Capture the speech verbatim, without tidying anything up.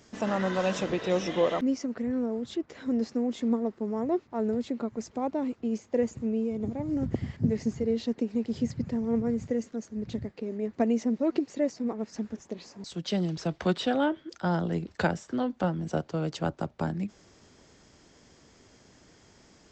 Se nadam da neće biti još gora. Nisam krenula učiti, odnosno učim malo po malo, ali ne učim kako spada i stres mi je naravno. Dok sam se riješila tih nekih ispita, malo manje stresno, sad me čeka kemija. Pa nisam velikim stresom, ali sam pod stresom. S učenjem sam počela, ali kasno, pa me zato već vata panik.